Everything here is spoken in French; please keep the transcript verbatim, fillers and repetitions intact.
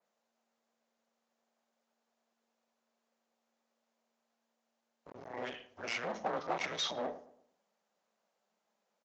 Oui, j'y vais, honnêtement, j'y vais souvent.